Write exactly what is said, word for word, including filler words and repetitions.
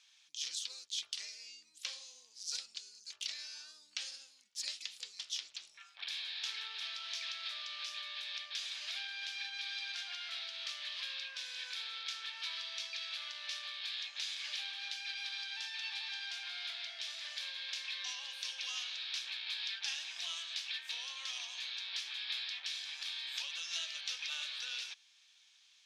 Just what you came for's under the counter. Take it for your children. All for one and one for all. For the love of the mother.